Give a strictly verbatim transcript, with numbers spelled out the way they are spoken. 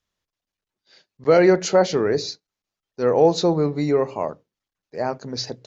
Where your treasure is, there also will be your heart, the alchemist had